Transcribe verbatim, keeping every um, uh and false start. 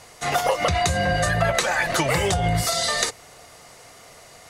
Back of wolves.